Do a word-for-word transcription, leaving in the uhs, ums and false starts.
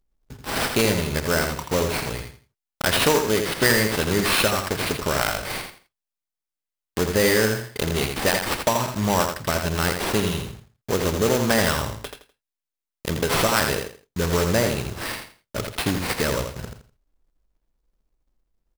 scanning the ground closely. I shortly experienced a new shock of surprise. For there, in the exact spot marked by the night scene, was a little mound, and beside it, the remains of two skeletons.